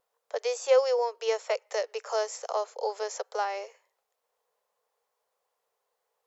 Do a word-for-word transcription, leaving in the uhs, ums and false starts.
But this year we won't be affected because of oversupply.